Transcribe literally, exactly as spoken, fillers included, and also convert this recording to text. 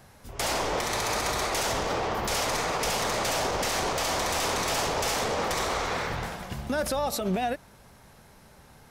That's awesome, man.